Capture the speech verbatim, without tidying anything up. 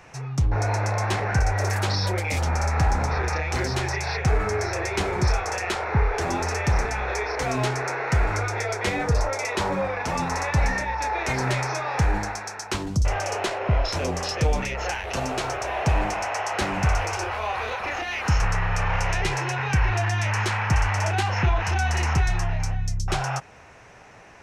Swinging. It's a dangerous position. Saliba was up there. Martinez is out of his goal. Fabio Vieira swinging it forward, and Martinez is there to finish things off. Still, still on the attack. Into the far for Lacazette. And into the back of the net. And Arsenal turn this game on its head.